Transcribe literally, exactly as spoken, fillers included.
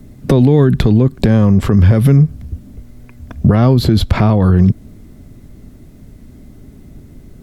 the Lord to look down from heaven, rouse his power and